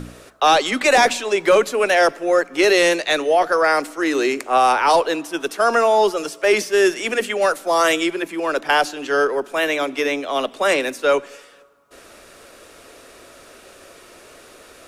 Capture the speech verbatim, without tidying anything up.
Uh, you could actually go to an airport, get in, and walk around freely uh, out into the terminals and the spaces, even if you weren't flying, even if you weren't a passenger or planning on getting on a plane. And so